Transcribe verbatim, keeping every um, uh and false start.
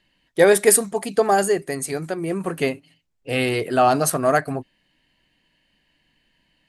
Ya ves que es un poquito más de tensión también porque eh, la banda sonora como